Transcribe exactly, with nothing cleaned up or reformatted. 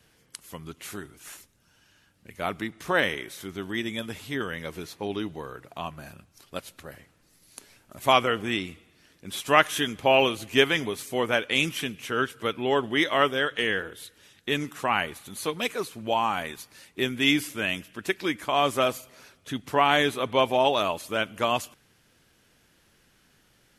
from the truth. May God be praised through the reading and the hearing of his holy word. Amen. Let's pray. Father, the instruction Paul is giving was for that ancient church, but Lord, we are their heirs in Christ. And so make us wise in these things, particularly cause us to prize above all else that gospel